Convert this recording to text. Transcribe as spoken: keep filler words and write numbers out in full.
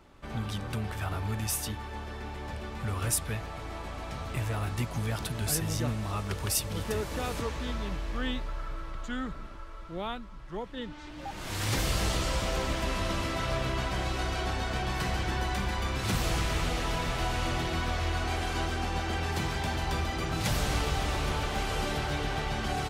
nous guide donc vers la modestie, le respect et vers la découverte de Allez, ces innombrables possibilités. Okay, let's go. Drop in in three, two, one, drop in.